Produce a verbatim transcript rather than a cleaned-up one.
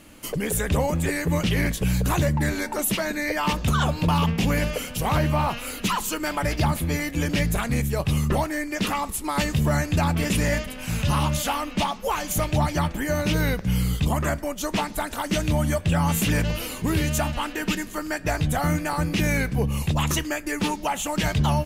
Me say don't even itch. Collect the little spenny and come back quick. Driver, just remember the gas speed limit. And if you run in the cops, my friend, that is it. Action pop while some boy appear lip. Got a bunch of bantan cause you know you can't slip. Reach up on the rhythm for make them turn and dip. Watch it make the road wash on them out.